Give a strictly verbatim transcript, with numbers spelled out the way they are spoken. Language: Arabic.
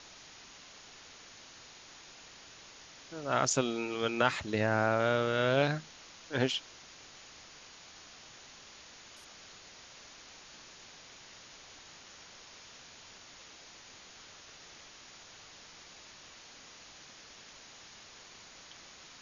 عسل من النحل يا. ماشي.